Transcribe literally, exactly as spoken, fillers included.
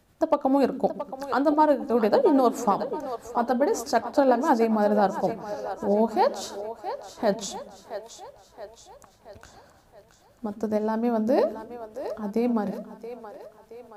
இந்த பக்கமும் இருக்கும். அந்த மாதிரி இருக்கக்கூடியது இன்னொரு ஃபார்ம். மற்றபடி ஸ்ட்ரக்சர் எல்லாமே அதே மாதிரி தான் இருக்கும். ஓஹெச் ஹெச் மற்றது எல்லாமே வந்து அதே மாதிரி அதே மாதிரி